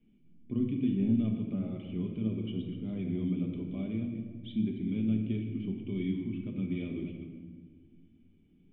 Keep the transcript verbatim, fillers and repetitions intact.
Πρόκειται για ένα από τα αρχαιότερα δοξαστικά ιδιόμελα τροπάρια, συντεθειμένα και στους οκτώ ήχους κατά διάδοχη.